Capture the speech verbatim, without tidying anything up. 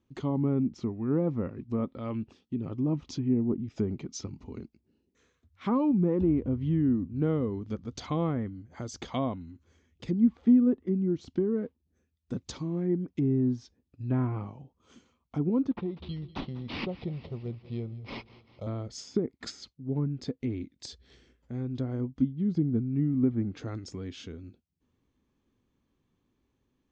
comments or wherever. But, um, you know, I'd love to hear what you think at some point. How many of you know that the time has come? Can you feel it in your spirit? The time is now. I want to take you to Second Corinthians uh, six, one to eight, and I'll be using the New Living Translation.